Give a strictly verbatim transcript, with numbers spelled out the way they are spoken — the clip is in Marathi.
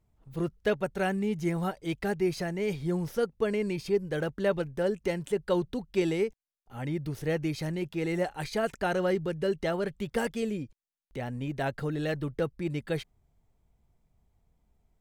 वृत्तपत्रांनी जेव्हा एका देशाने हिंसकपणे निषेध दडपल्याबद्दल त्यांचे कौतुक केले आणि दुसऱ्या देशाने केलेल्या अशाच कारवाईबद्दल त्यावर टीका केली, त्यांनी दाखवलेल्या दुटप्पी निकष